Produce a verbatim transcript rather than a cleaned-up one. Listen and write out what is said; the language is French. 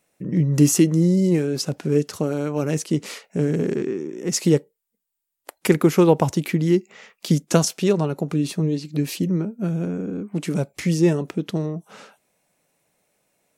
une décennie, euh, ça peut être euh, voilà, est-ce qu'il euh, est-ce qu'il y a quelque chose en particulier qui t'inspire dans la composition de musique de film, euh, où tu vas puiser un peu ton